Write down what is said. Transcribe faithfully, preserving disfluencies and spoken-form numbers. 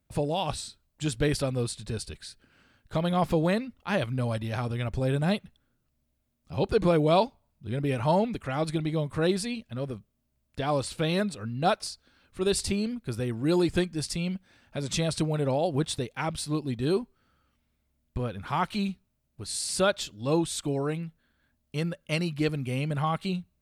off a loss just based on those statistics. Coming off a win, I have no idea how they're going to play tonight. I hope they play well. They're going to be at home. The crowd's going to be going crazy. I know the Dallas fans are nuts for this team because they really think this team has a chance to win it all, which they absolutely do. But in hockey, with such low scoring in any given game in hockey,